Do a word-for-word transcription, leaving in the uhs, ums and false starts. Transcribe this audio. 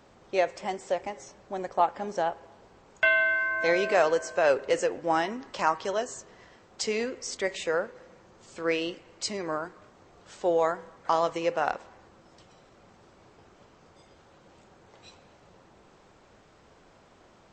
You have ten seconds when the clock comes up. There you go. Let's vote. Is it one, calculus, two, stricture, three, tumor, four, all of the above?